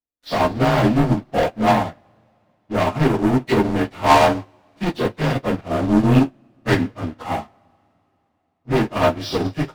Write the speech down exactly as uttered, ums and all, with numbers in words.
สามหน้ายื่นออกได้อย่าให้รู้จนในทางที่จะแก้ปัญหานี้เป็นอันขาดด้วยอานิสงส์ที่